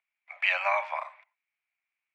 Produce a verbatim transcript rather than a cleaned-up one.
Bielawa.